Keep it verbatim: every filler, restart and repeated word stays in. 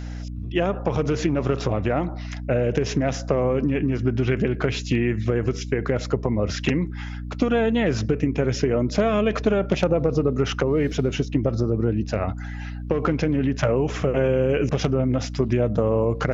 Ja pochodzę z Inowrocławia. To jest miasto nie, niezbyt dużej wielkości w województwie kujawsko-pomorskim, które nie jest zbyt interesujące, ale które posiada bardzo dobre szkoły i przede wszystkim bardzo dobre licea. Po ukończeniu liceów poszedłem na studia do Krakowa.